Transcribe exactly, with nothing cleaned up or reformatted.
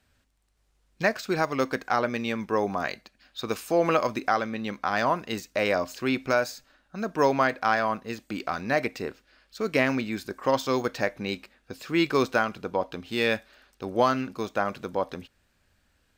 Next, we'll have a look at aluminium bromide. So the formula of the aluminium ion is A L three plus, and the bromide ion is B R negative. So again, we use the crossover technique. The three goes down to the bottom here, the one goes down to the bottom here.